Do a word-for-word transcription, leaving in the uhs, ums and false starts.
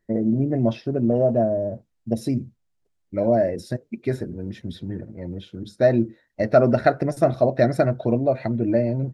الميم المشهور اللي هو ده، ده صيني، اللي هو الصين بيتكسر، مش مش يعني مش مش ستايل. انت لو دخلت مثلا خبطت يعني مثلا الكورولا، الحمد لله يعني